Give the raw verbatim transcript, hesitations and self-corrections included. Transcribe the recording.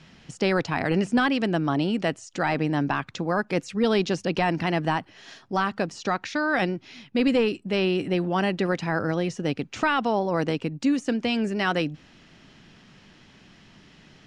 stay retired. And it's not even the money that's driving them back to work. It's really just, again, kind of that lack of structure. And maybe they they they wanted to retire early so they could travel or they could do some things. And now they